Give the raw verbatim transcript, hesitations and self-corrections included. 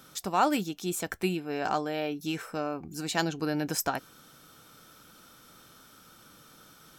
Інвестували якісь активи, але їх, звичайно ж, буде недостатньо.